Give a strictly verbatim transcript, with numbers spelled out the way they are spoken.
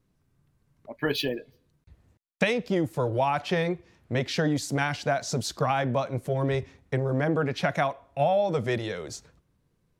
I appreciate it. Thank you for watching. Make sure you smash that subscribe button for me. And remember to check out all the videos